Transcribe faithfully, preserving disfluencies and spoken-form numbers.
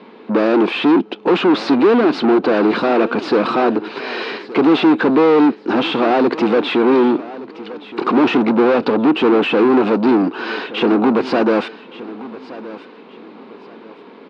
בעיה נפשית, או שהוא סיגל לעצמו את ההליכה על הקצה אחד, כדי שיקבל השראה לכתיבת שירים, כמו של גיבורי התרבות שלו שהיו נוודים, שנגעו בצד האפ...